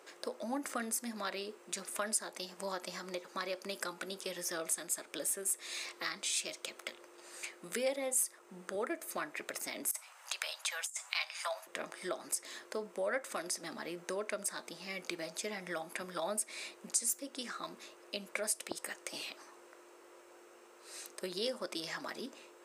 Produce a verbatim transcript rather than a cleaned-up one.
तो owned funds में हमारे जो फंड्स आते हैं वो आते हैं हमने हमारे अपने कंपनी के reserves and surpluses and share capital, where as boarded fund represents debentures and long term loans. तो बोर्डेड फंड्स में हमारी दो टर्म्स आती हैं, debenture and long term loans, जिसपे कि हम इंटरेस्ट भी करते हैं। तो ये होती है हमारी